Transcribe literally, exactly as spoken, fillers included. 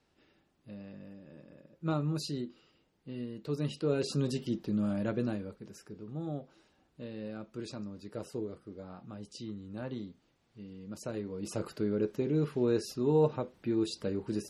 えー、まあもし、えー、当然人は死ぬ時期っていうのは選べないわけですけども、えー、アップル社の時価総額が、まあ、いちいになり、えーまあ、最後遺作と言われている フォーエス を発表した翌日